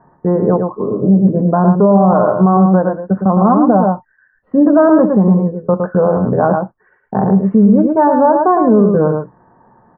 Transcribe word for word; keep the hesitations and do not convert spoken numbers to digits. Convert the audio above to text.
İşte yok ne bileyim ben doğa manzarası falan da. Şimdi ben de senin gibi bakıyorum biraz. Yani fiziken zaten yoruluyoruz.